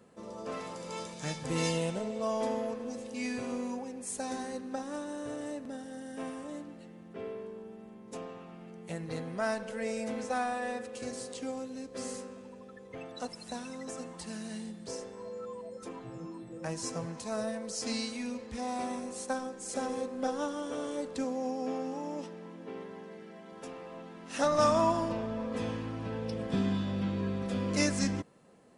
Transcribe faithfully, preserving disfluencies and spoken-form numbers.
I've been alone with you inside my mind, and in my dreams I've kissed your lips a thousand times. I sometimes see you pass outside my door. Hello, is it